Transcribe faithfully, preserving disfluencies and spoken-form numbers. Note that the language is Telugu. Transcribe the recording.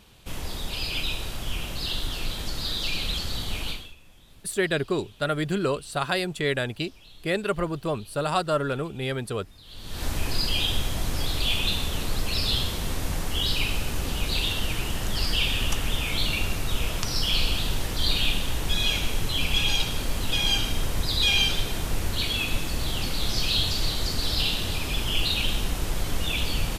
అడ్మినిస్ట్రేటర్కు తన విధుల్లో సహాయం చేయడానికి కేంద్ర ప్రభుత్వం సలహాదారులను నియమించవచ్చు.